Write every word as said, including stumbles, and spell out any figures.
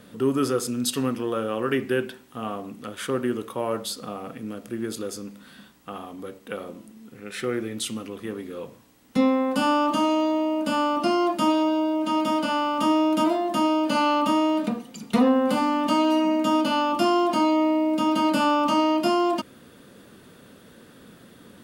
do this as an instrumental. I already did, um, I showed you the chords uh, in my previous lesson, uh, but uh, I'll show you the instrumental. Here we go.